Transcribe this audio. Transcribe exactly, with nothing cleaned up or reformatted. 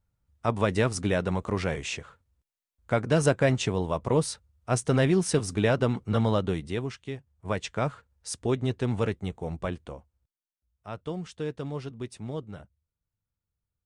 обводя взглядом окружающих. Когда заканчивал вопрос, остановился взглядом на молодой девушке в очках с поднятым воротником пальто. О том, что это может быть модно,